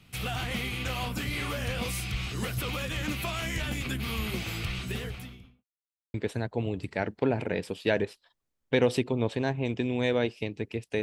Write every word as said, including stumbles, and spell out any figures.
Flying off the rails, rest in fire in the gloom. Empiezan a comunicar por las redes sociales. Pero si conocen a gente nueva y gente que esté